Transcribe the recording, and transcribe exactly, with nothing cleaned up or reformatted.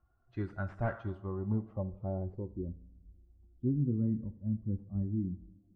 and statues were removed from Hagia Sophia. During the reign of Empress Irene,